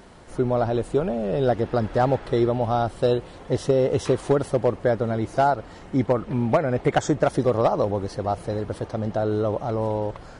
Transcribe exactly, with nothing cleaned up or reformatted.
Fuimos a las elecciones en las que planteamos que íbamos a hacer ese, ese esfuerzo por peatonalizar y por, bueno, en este caso el tráfico rodado, porque se va a acceder perfectamente a los, a los